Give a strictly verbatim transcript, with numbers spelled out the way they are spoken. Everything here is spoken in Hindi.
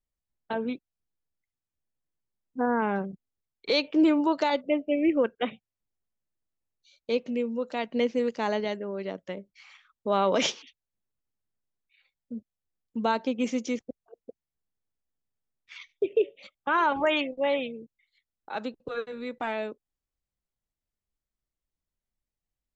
अभी हाँ, एक नींबू काटने से भी होता है। एक नींबू काटने से भी काला जादू हो जाता है। वाह भाई। बाकी किसी चीज हाँ, वही वही। अभी कोई भी पा...